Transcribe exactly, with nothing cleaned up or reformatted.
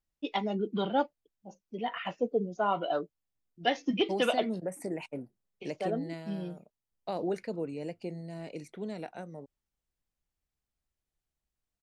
انا جربت، بس لا حسيت انه صعب قوي. بس هو جبت بقى السلمون بس اللي حلو، لكن السلمون. امم اه آه، والكابوريا، لكن آه، التونه لا ما